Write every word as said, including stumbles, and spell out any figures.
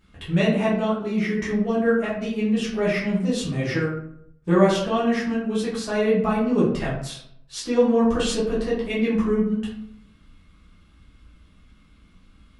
Men had not leisure to wonder at the indiscretion of this measure. Their astonishment was excited by new attempts, still more precipitate and imprudent.